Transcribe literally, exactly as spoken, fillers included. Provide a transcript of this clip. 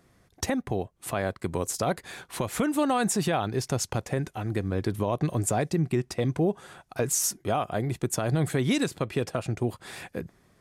Tempo feiert Geburtstag. Vor fünfundneunzig Jahren ist das Patent angemeldet worden und seitdem gilt Tempo als, ja, eigentlich Bezeichnung für jedes Papiertaschentuch.